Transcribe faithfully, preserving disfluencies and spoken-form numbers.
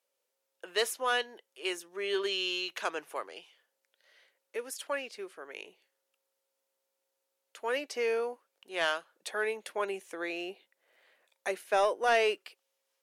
This one is really coming for me. It was twenty-two for me. twenty-two, yeah, turning twenty-three. I felt like